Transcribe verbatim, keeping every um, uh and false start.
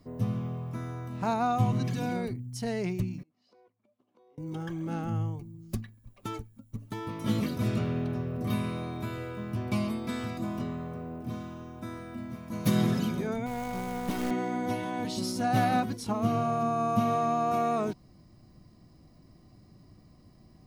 how the dirt tastes in my mouth. You're sabotage.